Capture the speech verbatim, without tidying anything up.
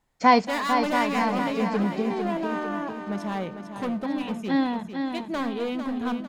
ใช่ใช่ใช่ใช่ใช่จริงจริงจริงจริงจริงจริงไม่ใช่คุณต้องมีสินิดหน่อยเองคุณทำ